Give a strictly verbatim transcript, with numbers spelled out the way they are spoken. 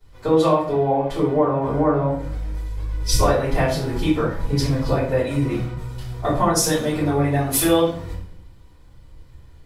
Goes off the wall to Wardle, and Wardle slightly taps to the keeper. He's going to collect that easy. Our opponents sit making their way down the field.